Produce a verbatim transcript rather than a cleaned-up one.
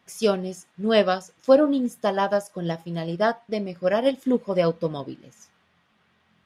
secciones nuevas fueron instaladas con la finalidad de mejorar el flujo de automóviles.